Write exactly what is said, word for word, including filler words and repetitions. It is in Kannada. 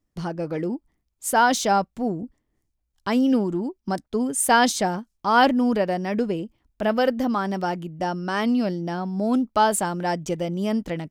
ಭಾಗಗಳು ಸಾ.ಶ. ಪೂ. ಐನೂರು ಮತ್ತು ಸಾ.ಶ. ಆರುನೂರರ ನಡುವೆ ಪ್ರವರ್ಧಮಾನವಾಗಿದ್ದ ಮೊನ್ಯುಲ್‌ನ ಮೋನ್ಪಾ ಸಾಮ್ರಾಜ್ಯದ ನಿಯಂತ್ರಣಕ್ಕೆ